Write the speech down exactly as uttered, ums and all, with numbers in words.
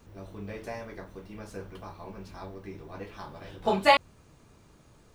แล้วคุณได้แจ้งไปกับคนที่มาเสิร์ฟหรือเปล่าเขามันช้าปกติหรือว่าได้ถามอะไรผมแจ้ง